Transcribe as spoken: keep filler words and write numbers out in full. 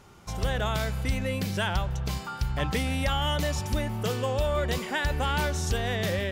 Let our feelings out and be honest with the Lord and have our say.